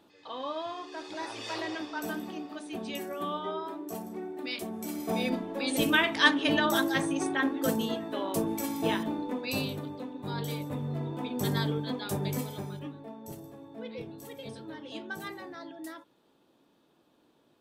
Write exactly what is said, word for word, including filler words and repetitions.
Oh, kaklase pala ng pamangkin ko si Jerome. May, may, may si Mark Angelo ang assistant ko dito. Yeah. May tumali. May nanalo na daw. Kahit walang